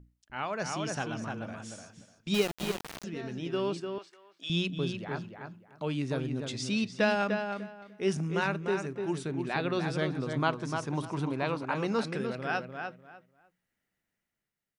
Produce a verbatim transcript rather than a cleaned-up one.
Ahora sí, Ahora salamandras. Sí, salamandras. Bien, bien, bienvenidos. Y pues ya, pues ya, hoy es ya de nochecita, es martes del curso de milagros. Ya saben que los martes hacemos curso de milagros, a menos que de verdad